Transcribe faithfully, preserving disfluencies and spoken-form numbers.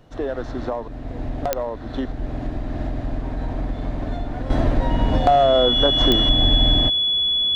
Status is al title of the Jeep. Uh, let's see.